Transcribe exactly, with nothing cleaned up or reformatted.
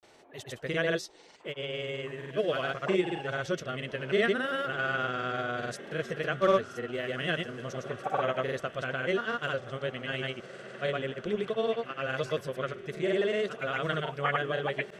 especiales. Eh, luego, a partir de las ocho también tendrían a las trece del día de mañana. Tendremos a partir de esta pasarela, a las nueve hay baile público, a las doce fuegos artificiales, a la una no continuará el baile